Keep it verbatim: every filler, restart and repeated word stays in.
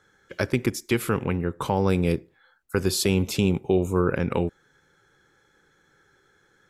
I think it's different when you're calling it for the same team over and over.